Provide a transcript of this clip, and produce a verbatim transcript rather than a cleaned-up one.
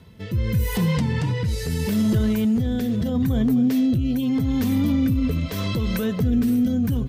නොයන ගමන් ගිහින් ඔබ දුන්නු දුක්